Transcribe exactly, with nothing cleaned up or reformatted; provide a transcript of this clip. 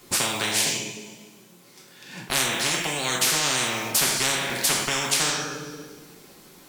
foundation. And people are trying to get to build church